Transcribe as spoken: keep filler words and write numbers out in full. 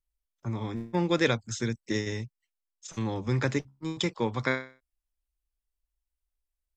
あの、日本語でラップするって、その文化的に結構バカ